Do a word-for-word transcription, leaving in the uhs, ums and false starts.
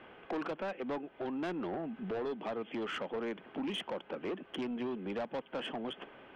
কলকাতা এবং অন্যান্য বড় ভারতীয় শহরের পুলিশ কর্তাদের কেন্দ্রীয় নিরাপত্তা সংস্থা